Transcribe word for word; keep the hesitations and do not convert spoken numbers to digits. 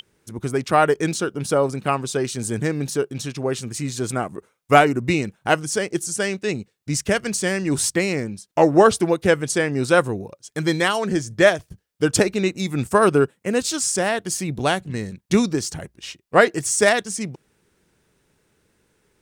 It's because they try to insert themselves in conversations and him in, in situations that he's just not valued to be in. I have the same. It's the same thing. These Kevin Samuels stands are worse than what Kevin Samuels ever was. And then now in his death, they're taking it even further. And it's just sad to see black men do this type of shit, right? It's sad to see